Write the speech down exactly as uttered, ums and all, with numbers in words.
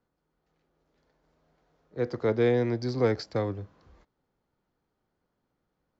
это когда я на дизлайк ставлю